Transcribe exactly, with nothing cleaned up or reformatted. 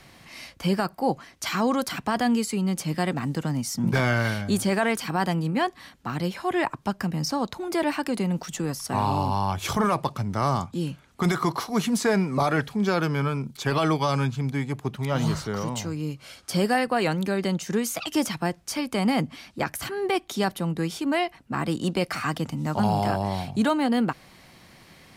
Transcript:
돼갖고 좌우로 잡아당길 수 있는 재갈을 만들어냈습니다. 네. 이 재갈을 잡아당기면 말의 혀를 압박하면서 통제를 하게 되는 구조였어요. 아, 혀를 압박한다? 예. 근데 그 크고 힘센 말을 통제하려면은 재갈로 가는 힘도 이게 보통이 아니겠어요. 어, 그렇죠. 예. 재갈과 연결된 줄을 세게 잡아챌 때는 약 삼백 기압 정도의 힘을 말의 입에 가하게 된다고 합니다. 아. 이러면은